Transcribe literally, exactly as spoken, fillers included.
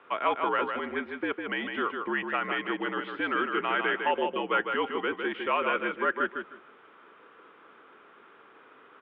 Uh, Alcaraz wins his fifth major. Three-time major winner Sinner denied a hobbled Novak Djokovic a shot at his record.